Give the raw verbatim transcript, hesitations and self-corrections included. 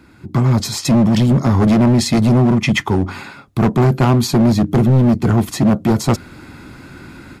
Palác s cimbuřím a hodinami s jedinou ručičkou. Proplétám se mezi prvními trhovci na Piazza